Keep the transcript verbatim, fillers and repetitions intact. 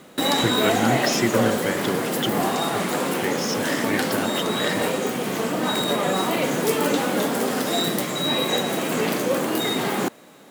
Pwy bynnag sydd yn yfed o'r dŵr yn hapus a chredadwy chi.